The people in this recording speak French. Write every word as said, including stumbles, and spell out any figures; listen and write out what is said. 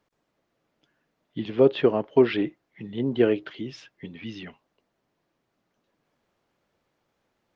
Ils votent sur un projet, une ligne directrice, une vision.